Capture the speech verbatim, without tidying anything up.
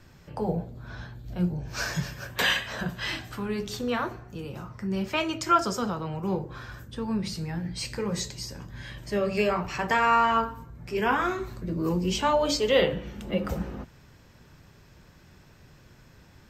고 아이고 불을 켜면 이래요. 근데 팬이 틀어져서 자동으로 조금 있으면 시끄러울 수도 있어요. 그래서 여기가 바닥이랑 그리고 여기 샤워실을 아이고